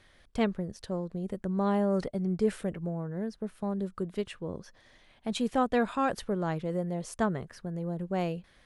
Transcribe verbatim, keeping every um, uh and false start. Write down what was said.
Temperance told me that the mild and indifferent mourners were fond of good victuals, and she thought their hearts were lighter than their stomachs when they went away.